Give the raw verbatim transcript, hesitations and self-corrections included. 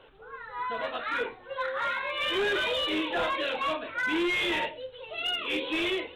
잡아봤지? 시작대로 come. 미! 이시!